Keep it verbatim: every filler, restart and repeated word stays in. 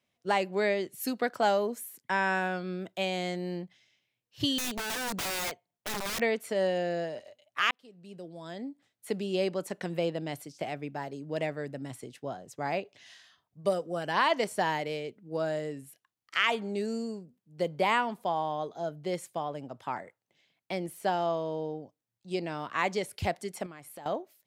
Like, we're super close. Um, and he knew that in order to, I could be the one to be able to convey the message to everybody, whatever the message was, right? But what I decided was I knew the downfall of this falling apart. And so, you know, I just kept it to myself.